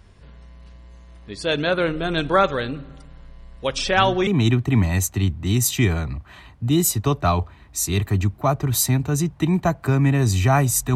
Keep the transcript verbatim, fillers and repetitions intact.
He said, men and brethren, what shall we... No primeiro trimestre deste ano. Desse total, cerca de quatrocentas e trinta câmeras já estão